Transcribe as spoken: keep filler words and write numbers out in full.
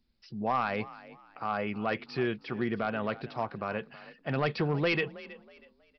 why I like to, to read about it, I like to talk about it, and I like to relate it